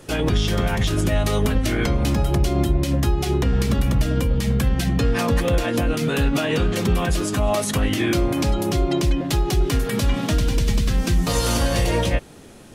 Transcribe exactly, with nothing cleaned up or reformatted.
I wish your actions never went through. How could I let a man my own demise was caused by you?